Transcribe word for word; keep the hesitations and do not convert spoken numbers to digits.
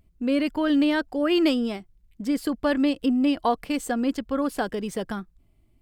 मेरे कोल नेहा कोई नेईं ऐ जिस उप्पर में इन्ने औखे समें च भरोसा करी सकां।